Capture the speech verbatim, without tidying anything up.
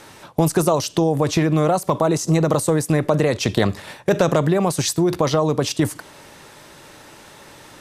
Он сказал, что в очередной раз попались недобросовестные подрядчики. Эта проблема существует, пожалуй, почти в